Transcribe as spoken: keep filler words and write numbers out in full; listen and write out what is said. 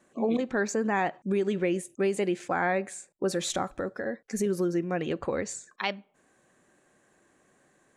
Only person that really raised raised any flags was her stockbroker, because he was losing money, of course. I